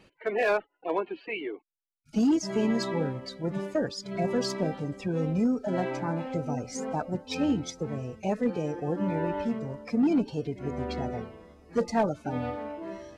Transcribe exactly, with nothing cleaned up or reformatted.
Come here. I want to see you. These famous words were the first ever spoken through a new electronic device that would change the way everyday ordinary people communicated with each other, the telephone.